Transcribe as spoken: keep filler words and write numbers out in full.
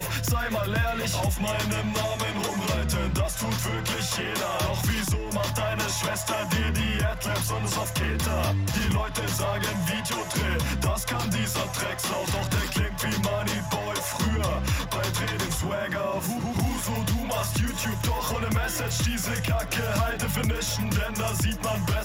sei mal ehrlich, auf meinem Namen rumreiten, das tut wirklich jeder. Doch wieso macht deine Schwester dir die Adlibs und ist auf Kilter? Die Leute sagen Videodreh, das kann dieser Drecksau, doch der klingt wie Moneyboy früher bei Dreh den Swagger auf. Huso, du machst YouTube, doch ohne Message diese Kacke, High Definition, denn da sieht man besser.